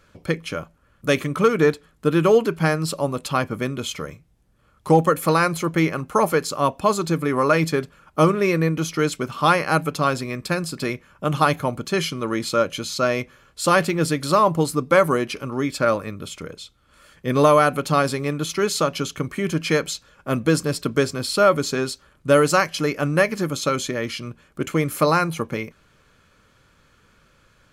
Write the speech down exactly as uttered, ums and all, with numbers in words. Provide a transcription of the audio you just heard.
picture. They concluded that it all depends on the type of industry. Corporate philanthropy and profits are positively related only in industries with high advertising intensity and high competition, the researchers say, citing as examples the beverage and retail industries. In low advertising industries such as computer chips and business-to-business services, there is actually a negative association between philanthropy